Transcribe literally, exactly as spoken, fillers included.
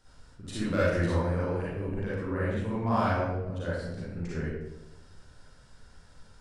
The two batteries on the hill had opened at a range of a mile on Jackson's infantry.